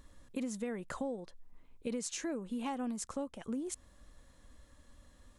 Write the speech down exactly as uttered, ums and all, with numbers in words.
It is very cold. It is true he had on his cloak at least.